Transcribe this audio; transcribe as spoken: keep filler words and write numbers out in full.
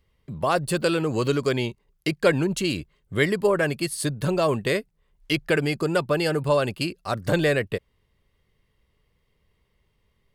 బాధ్యతలను వదులుకొని ఇక్కడ్నుంచి వెళ్లిపోవడానికి సిద్ధంగా ఉంటే, ఇక్కడ మీకున్న పని అనుభవానికి అర్థం లేనట్టే.